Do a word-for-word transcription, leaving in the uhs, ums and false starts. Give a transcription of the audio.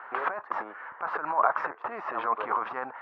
En fait, c'est pas seulement accepter ces gens qui reviennent,